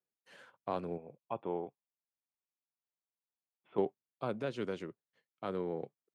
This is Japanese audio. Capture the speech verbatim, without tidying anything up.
あの、あとそう、あ、大丈夫大丈夫。あの